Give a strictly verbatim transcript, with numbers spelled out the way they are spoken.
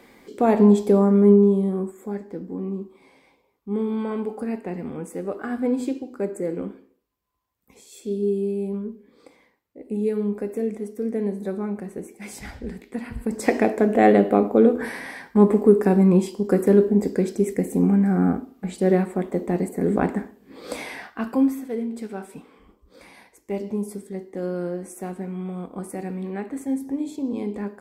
Par niște oameni foarte buni. M-am bucurat tare mult. A venit și cu cățelul. Și e un cățel destul de năzdrăvan, ca să zic așa, lătra, făcea ca toate alea pe acolo. Mă bucur că a venit și cu cățelul, pentru că știți că Simona își dorea foarte tare să-l vadă. Acum să vedem ce va fi. Sper din suflet să avem o seară minunată. Să-mi spuneți și mie dacă